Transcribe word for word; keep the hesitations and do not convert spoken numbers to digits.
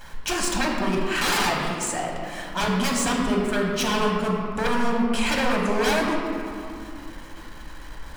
Just hope we had, he said. I'd give something for a jolly good boiling kettle of lead.